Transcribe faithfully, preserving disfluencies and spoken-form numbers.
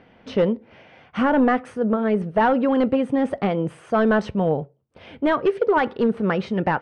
how to maximize value in a business, and so much more. Now, if you'd like information about